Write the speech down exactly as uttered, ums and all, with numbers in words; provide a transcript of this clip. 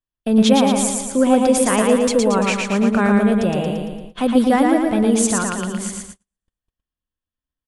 And Jess, who had decided to wash one garment a day, had begun with many stockings.